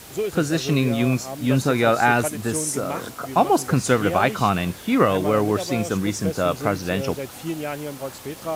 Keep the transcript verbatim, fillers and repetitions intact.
positioning Yoon, Yoon Suk-yeol as this uh, almost conservative icon and hero, where we're seeing some recent uh, presidential